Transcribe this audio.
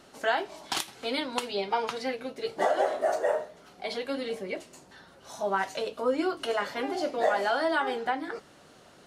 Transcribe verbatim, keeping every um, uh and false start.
Fry vienen muy bien. Vamos, es el que utilizo. Es el que utilizo yo. Joder, eh, odio que la gente se ponga al lado de la ventana